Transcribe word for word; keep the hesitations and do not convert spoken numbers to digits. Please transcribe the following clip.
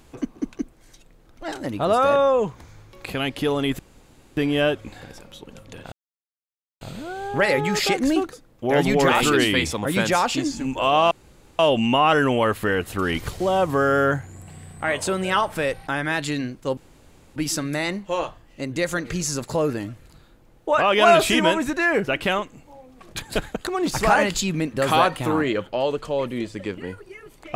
Well, then he Hello? Dead. Can I kill anything yet? Guy's absolutely not dead. Uh, Ray, are you shitting me? World are you War three. Face on the are fence. you joshing? Oh, oh, Modern Warfare three. Clever. All right, so in the outfit, I imagine there'll be some men huh. in different pieces of clothing. What? Oh, I got what an else achievement. Do you want me to do? Does that count? Come on, you slag. An achievement does that count? Top three of all the Call of Duties to give me.